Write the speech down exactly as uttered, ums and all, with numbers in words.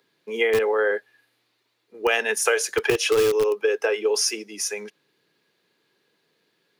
year where when it starts to capitulate a little bit, that you'll see these things